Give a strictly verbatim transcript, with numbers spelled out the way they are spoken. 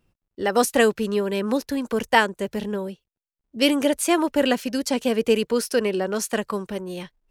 La vostra opinione è molto importante per noi. Vi ringraziamo per la fiducia che avete riposto nella nostra compagnia.